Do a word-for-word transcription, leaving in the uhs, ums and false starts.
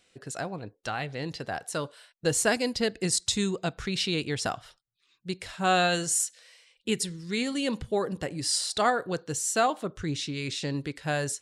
because I want to dive into that. So the second tip is to appreciate yourself, because it's really important that you start with the self-appreciation, because